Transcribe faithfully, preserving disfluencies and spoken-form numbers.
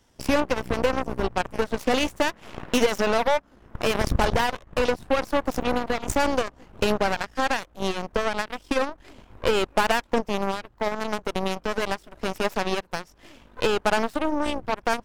que defendemos desde el Partido Socialista y desde luego eh, respaldar el esfuerzo que se viene realizando en Guadalajara y en toda la región eh, para continuar con el mantenimiento de las urgencias abiertas. Eh, para nosotros es muy importante